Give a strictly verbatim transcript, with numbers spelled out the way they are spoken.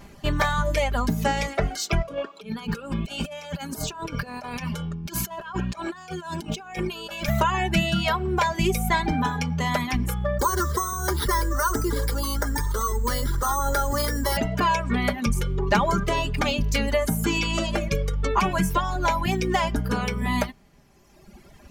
in my little fish. And I grew bigger and stronger to set out on a long journey far beyond valleys and mountains, waterfalls and rocky streams, always following the currents that will take me to the sea, always following the current.